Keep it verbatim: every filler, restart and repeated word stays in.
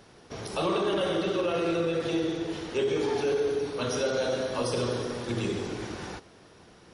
അതുകൊണ്ട് തന്നെ യുദ്ധത്തൊഴിലാളികളിലേക്ക് A P A കുറിച്ച് മനസ്സിലാക്കാൻ അവസരം കിട്ടിയത്.